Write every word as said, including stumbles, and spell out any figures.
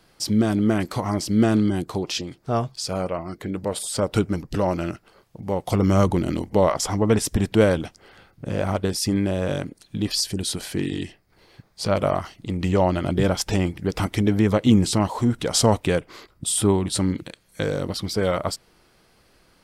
Man, man, hans man-man coaching. Ja. Så här, han kunde bara så här, ta ut mig på planen och bara kolla med ögonen. Och bara, alltså, han var väldigt spirituell. Eh, hade sin eh, livsfilosofi. Så här, indianerna, deras tänk. Vet, han kunde veva in sådana sjuka saker. Så liksom, eh, vad ska man säga, alltså,